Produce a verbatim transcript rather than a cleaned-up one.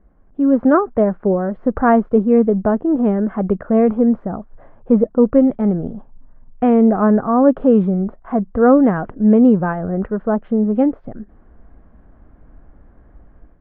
He was not, therefore, surprised to hear that Buckingham had declared himself his open enemy, and on all occasions had thrown out many violent reflections against him.